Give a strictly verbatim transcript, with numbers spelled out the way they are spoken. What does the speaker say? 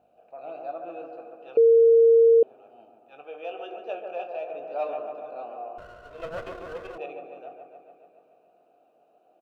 ఎనభై వేలు ఎనభై వేల మంది నుంచి అభిప్రాయాలు సేకరించారు. ఇలా ఓటింగ్ ఓటింగ్ జరిగింది కదా.